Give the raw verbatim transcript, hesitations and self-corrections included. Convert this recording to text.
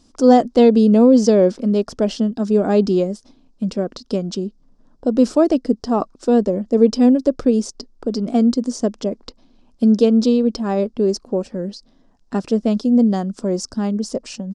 Let there be no reserve in the expression of your ideas, interrupted Genji. But before they could talk further, the return of the priest put an end to the subject, and Genji retired to his quarters, after thanking the nun for his kind reception